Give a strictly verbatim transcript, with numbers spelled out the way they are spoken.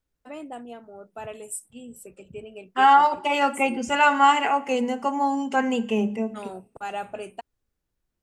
venda, mi amor, para el esguince que él tiene en el pie Ah, ok, cuando ok, tú se la amarras, ok, no es como un torniquete, ok. no, para apretar.